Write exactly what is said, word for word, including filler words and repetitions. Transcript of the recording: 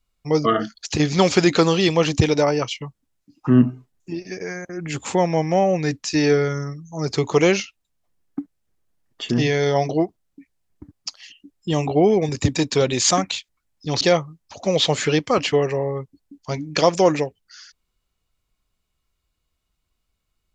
En mode, Ouais. c'était, venez, on fait des conneries, et moi, j'étais là derrière, tu vois. Hmm. Et, euh, du coup, à un moment, on était, euh, on était au collège, et Ok. euh, en gros, et en gros, on était peut-être à les cinq, et en tout cas, pourquoi on s'enfuirait pas, tu vois, genre, enfin, grave drôle, genre.